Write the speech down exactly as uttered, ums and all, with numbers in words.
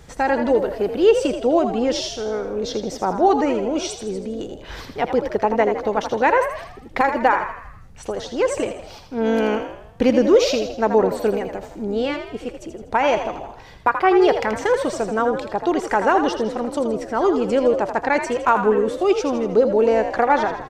старых добрых репрессий, то бишь лишение свободы, имущества, избиений, пыток и так далее, кто во что гораст, когда, слышь, если предыдущий набор инструментов неэффективен. Поэтому пока нет консенсуса в науке, который сказал бы, что информационные технологии делают автократии а. более устойчивыми, б. более кровожадными.